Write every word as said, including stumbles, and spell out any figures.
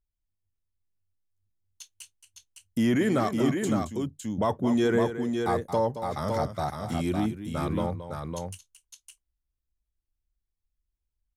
iri na otu gbakwunyere atọ na nhata iri na anọ na anọ